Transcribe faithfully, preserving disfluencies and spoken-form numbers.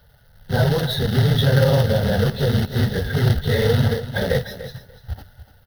La route se dirige alors vers la localité de Philip Cave à l'est.